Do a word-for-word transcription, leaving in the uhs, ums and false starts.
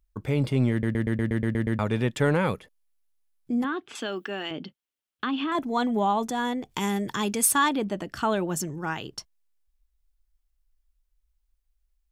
for painting your... How did it turn out? Not so good. I had one wall done, and I decided that the color wasn't right.